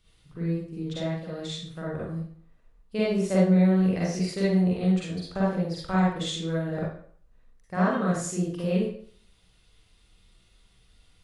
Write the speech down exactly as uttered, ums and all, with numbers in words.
breathed the ejaculation fervently. Yet he said merrily as he stood in the entrance, puffing his pipe as she rode up, "Got him, I see, Katie."